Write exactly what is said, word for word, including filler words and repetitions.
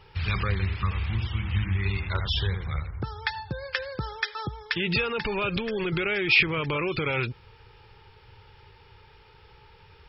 Идя на поводу у набирающего обороты рождения.